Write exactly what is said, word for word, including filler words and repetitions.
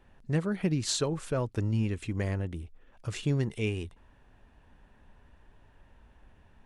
Never had he so felt the need of humanity, of human aid.